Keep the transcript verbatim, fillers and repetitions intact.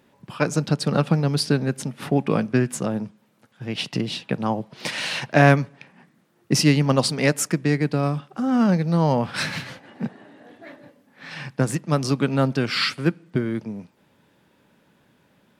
Präsentation anfangen, da müsste jetzt ein Foto, ein Bild sein. Richtig, genau. Ähm, ist hier jemand aus dem Erzgebirge da? Ah, genau. Da sieht man sogenannte Schwibbögen.